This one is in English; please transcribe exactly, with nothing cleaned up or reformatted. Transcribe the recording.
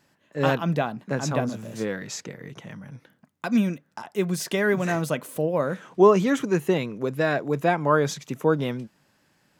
That, I, I'm done. That I'm sounds done with very this. scary, Cameron. I mean, it was scary when I was like four. Well, here's what the thing with that with that Mario sixty-four game.